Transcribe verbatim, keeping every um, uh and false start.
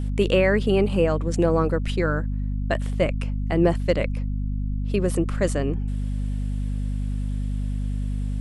The air he inhaled was no longer pure, but thick and mephitic. He was in prison.